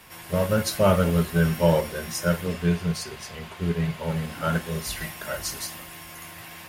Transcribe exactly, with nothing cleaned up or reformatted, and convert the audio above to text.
Robert's father was involved in several businesses, including owning Hannibal's streetcar system.